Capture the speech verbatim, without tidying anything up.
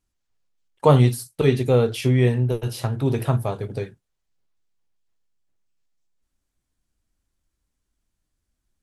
关于对这个球员的强度的看法，对不对？